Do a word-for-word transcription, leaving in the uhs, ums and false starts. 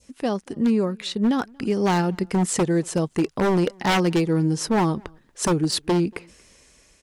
felt that New York should not be allowed to consider itself the only alligator in the swamp, so to speak.